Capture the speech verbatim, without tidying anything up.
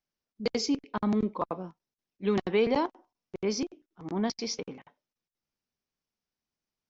Vés-hi amb un cove; lluna vella, vés-hi amb una cistella.